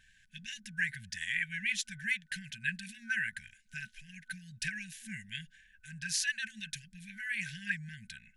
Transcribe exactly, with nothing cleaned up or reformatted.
About the break of day, we reached the great continent of America, that part called terra firma, and descended on the top of a very high mountain.